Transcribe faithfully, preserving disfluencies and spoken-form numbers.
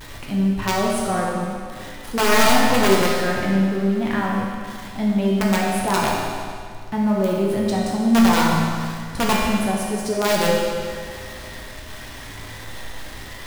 in Palace Garden, Flora awaited her in a green alley, and made the mice gallop, and the ladies and gentlemen bow, till the princess was delighted.